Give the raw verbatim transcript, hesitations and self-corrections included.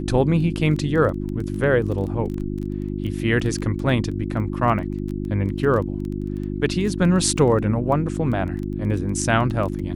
told me he came to Europe with very little hope. He feared his complaint had become chronic and incurable, but he has been restored in a wonderful manner and is in sound health again.